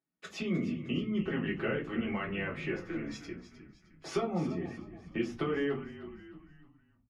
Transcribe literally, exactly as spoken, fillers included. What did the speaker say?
В Тинди и не привлекает внимания общественности. В самом деле, история